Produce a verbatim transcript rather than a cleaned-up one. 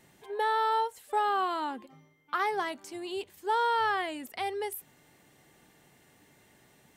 Mouth frog. I like to eat flies and miss...